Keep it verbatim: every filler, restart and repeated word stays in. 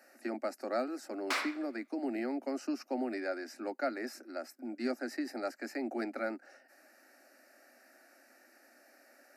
La acción pastoral son un signo de comunión con sus comunidades locales, las diócesis en las que se encuentran